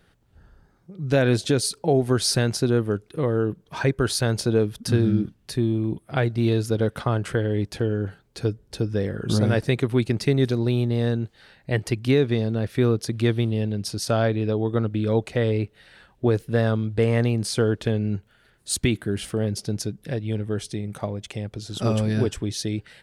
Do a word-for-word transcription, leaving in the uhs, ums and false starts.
that is just oversensitive or or hypersensitive to mm-hmm. to ideas that are contrary to to to theirs. Right. And I think if we continue to lean in and to give in, I feel it's a giving in in society that we're going to be okay with them banning certain speakers, for instance, at, at university and college campuses, which, oh, yeah. which we see.